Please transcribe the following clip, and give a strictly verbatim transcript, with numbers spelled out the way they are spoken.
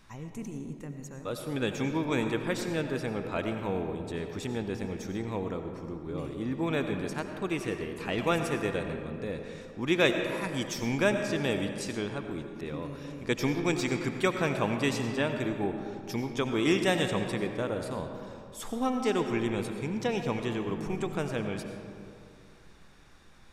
말들이 있다면서요? 맞습니다. 중국은 이제 팔십 년대생을 바링허우, 이제 구십 년대생을 주링허우라고 부르고요. 네. 일본에도 이제 사토리 세대, 달관 세대라는 건데 우리가 딱 이 중간쯤에 위치를 하고 있대요. 그러니까 중국은 지금 급격한 경제 신장 그리고 중국 정부의 일자녀 정책에 따라서 소황제로 불리면서 굉장히 경제적으로 풍족한 삶을